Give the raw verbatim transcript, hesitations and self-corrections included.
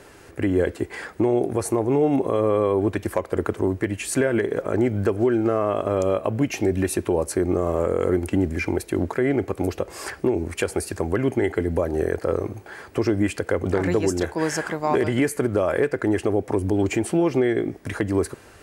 предприятий. Но в основном э, вот эти факторы, которые вы перечисляли, они довольно э, обычные для ситуации на рынке недвижимости Украины, потому что, ну, в частности, там валютные колебания, это тоже вещь такая а довольно... Реестры, коли закрывали? Реестры, да. Это, конечно, вопрос был очень сложный. Приходилось